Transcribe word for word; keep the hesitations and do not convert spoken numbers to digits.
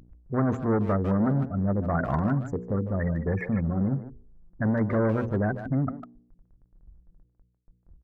One is ruled by woman, another by honor, supported by ambition and money, and they go over to that kingdom.